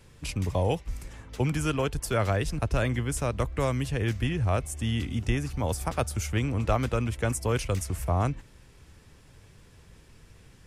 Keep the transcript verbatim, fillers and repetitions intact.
braucht. Um diese Leute zu erreichen, hatte ein gewisser Doktor Michael Bilharz die Idee, sich mal aufs Fahrrad zu schwingen und damit dann durch ganz Deutschland zu fahren.